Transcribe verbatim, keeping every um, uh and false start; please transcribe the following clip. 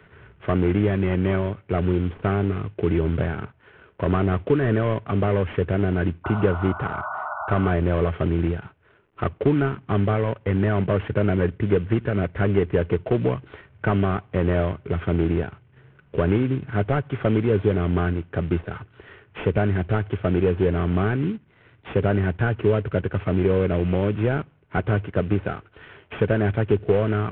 Familia ni eneo la muhimu sana kuliombea, kwa maana hakuna eneo ambalo shetani analipiga vita kama eneo la familia. Hakuna ambalo eneo ambalo shetani analipiga vita na target yake kubwa kama eneo la familia. Kwa nini? Hataki familia ziwe na amani kabisa. Shetani hataki familia ziwe na amani. Shetani hataki watu katika familia wawe na umoja, hataki kabisa. Shetani hataki kuona